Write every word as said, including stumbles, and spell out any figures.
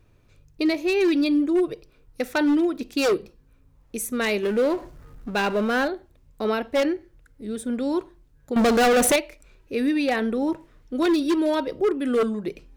ina heewi ñenduuɓe e fannuuji keewɗi Ismaïla Lo Baba Mal Omar Pène Youssou Ndour Coumba Gawlo Seck e Wiwiya Ndour ngoni yimooɓe ɓurɓe lollude